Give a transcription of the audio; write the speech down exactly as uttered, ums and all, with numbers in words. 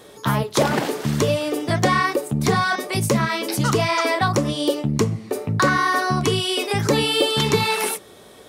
I jumped in the bathtub, it's time to get all clean. I'll be the cleanest